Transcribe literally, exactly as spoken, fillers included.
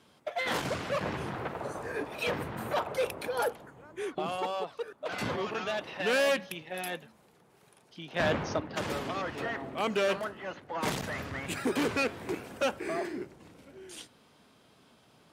You fucking cunt! Oh, over that head, he had, he had some type of... Oh shit, I'm dead. Someone just blackbanged me. Oh.